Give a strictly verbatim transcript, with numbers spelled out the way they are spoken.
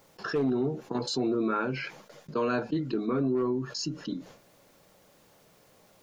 prénom en son hommage dans la ville de Monroe City.